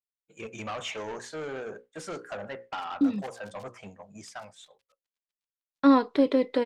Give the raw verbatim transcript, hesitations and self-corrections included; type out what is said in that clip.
羽羽毛球是就是可能在打的嗯。过程中是挺容易上手的。嗯，对对对。